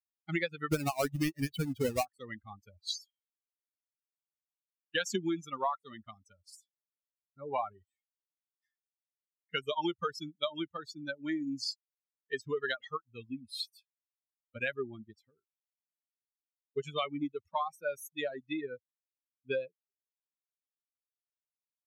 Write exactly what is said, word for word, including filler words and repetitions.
How many of you guys have ever been in an argument and it turned into a rock throwing contest? Guess who wins in a rock throwing contest? Nobody. Because the only person, the only person that wins is whoever got hurt the least. But everyone gets hurt. Which is why we need to process the idea that